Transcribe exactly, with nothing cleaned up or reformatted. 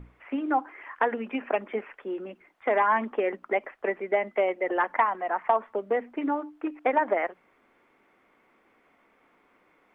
Fino a Luigi Franceschini. C'era anche l'ex presidente della Camera Fausto Bertinotti e la Verdi.